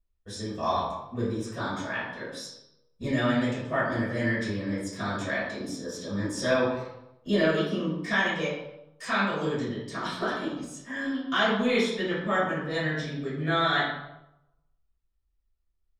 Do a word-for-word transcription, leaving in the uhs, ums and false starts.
involved with these contractors, you know, in the Department of Energy and its contracting system. And so, you know, it can kind of get convoluted at times. I wish the Department of Energy would not